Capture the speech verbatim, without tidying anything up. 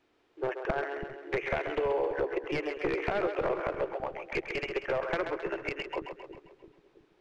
no están dejando lo que tienen que dejar o trabajando como que tienen que trabajar porque no tienen